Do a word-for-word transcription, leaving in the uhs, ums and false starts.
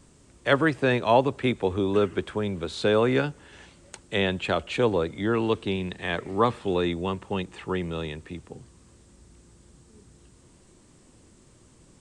everything, all the people who live between Visalia and Chowchilla, you're looking at roughly one point three million people.